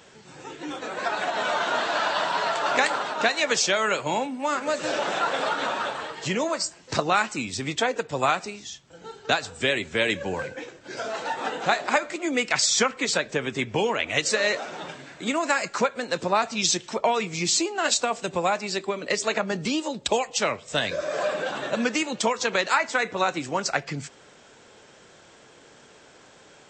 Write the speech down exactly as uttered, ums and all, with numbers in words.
Can't, can't you have a shower at home? What, what the... Do you know what's Pilates? Have you tried the Pilates? That's very, very boring. How, how can you make a circus activity boring? It's uh, you know that equipment, the Pilates equi oh, have you seen that stuff, the Pilates equipment? It's like a medieval torture thing. A medieval torture bed. I tried Pilates once. I conf